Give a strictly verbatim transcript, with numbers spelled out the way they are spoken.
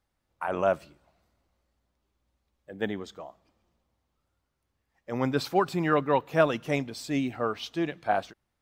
I love you. And then he was gone. And when this fourteen-year-old girl, Kelly, came to see her student pastor,